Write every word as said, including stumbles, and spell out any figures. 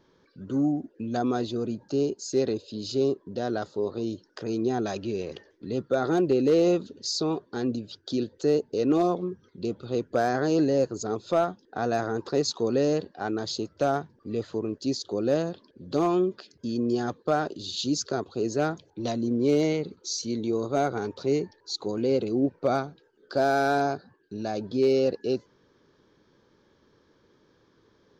d'où la majorité s'est réfugiée dans la forêt, craignant la guerre. Les parents d'élèves sont en difficulté énorme de préparer leurs enfants à la rentrée scolaire en achetant les fournitures scolaires. Donc, il n'y a pas jusqu'à présent la lumière s'il y aura rentrée scolaire ou pas, car la guerre est